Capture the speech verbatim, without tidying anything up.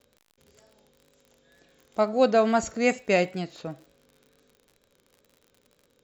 погода в москве в пятницу